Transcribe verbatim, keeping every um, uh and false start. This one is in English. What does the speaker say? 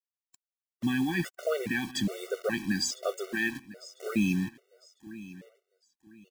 My wife pointed out to me the brightness of the red screen. Screen. Screen.